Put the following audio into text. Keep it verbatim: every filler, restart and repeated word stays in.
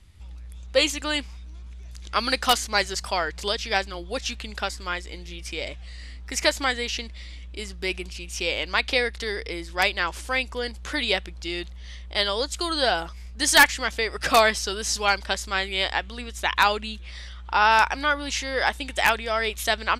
basically, I'm going to customize this car to let you guys know what you can customize in G T A. Because customization is big in G T A. And my character is right now Franklin. Pretty epic dude. And uh, let's go to the... This is actually my favorite car, so this is why I'm customizing it. I believe it's the Audi. Uh, I'm not really sure. I think it's the Audi R eighty-seven. I'm